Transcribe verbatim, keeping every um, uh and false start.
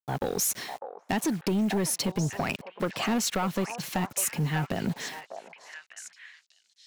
levels. That's a dangerous tipping point where catastrophic effects can happen.